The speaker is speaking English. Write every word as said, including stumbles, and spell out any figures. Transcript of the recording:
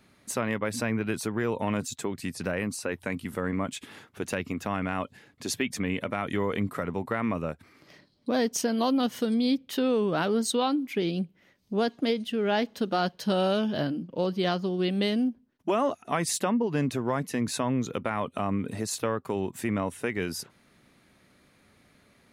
Sonia, by saying that it's a real honour to talk to you today and to say thank you very much for taking time out to speak to me about your incredible grandmother. Well, it's an honour for me too. I was wondering, what made you write about her and all the other women? Well, I stumbled into writing songs about um, historical female figures.